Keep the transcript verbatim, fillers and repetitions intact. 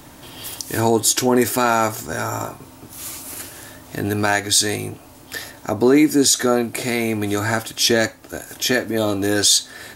It holds twenty-five uh, in the magazine. I believe this gun came, and you'll have to check check me on this.